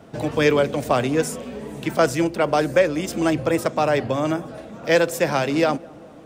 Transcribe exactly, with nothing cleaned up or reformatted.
O companheiro Wellington Farias, que fazia um trabalho belíssimo na imprensa paraibana, era de serraria.